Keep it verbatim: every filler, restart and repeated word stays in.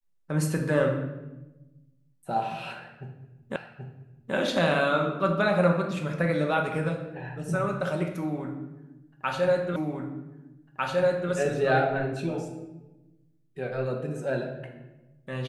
امستردام. صح. يا باشا، خد بالك انا ما كنتش محتاج اللي بعد كده، بس انا قلت اخليك تقول عشان قد تقول عشان قد بس ماشي يا عم، الاسبانيول. هنشوف. يلا اديني سؤالك. ماشي.